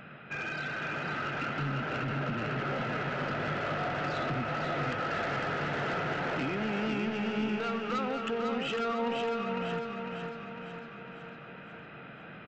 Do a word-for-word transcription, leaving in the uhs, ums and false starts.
إن بطش